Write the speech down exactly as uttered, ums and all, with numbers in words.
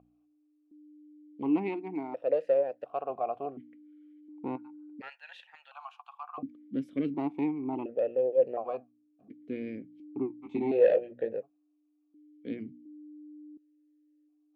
والله يا ابني احنا خلاص اهو على التخرج على طول. ف- ما عندناش الحمد لله مشروع تخرج، بس خلاص بقى فاهم ملل بقى اللي هو المواد بت- روتينية أوي وكده، فاهم.